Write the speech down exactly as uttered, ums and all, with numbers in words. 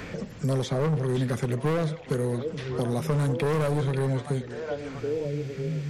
No lo sabemos porque tienen que hacerle pruebas, pero por la zona en que era y eso creemos que